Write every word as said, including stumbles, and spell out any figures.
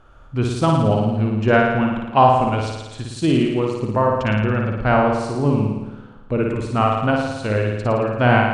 The someone whom Jack went oftenest to see was the bartender in the Palace Saloon, but it was not necessary to tell her that.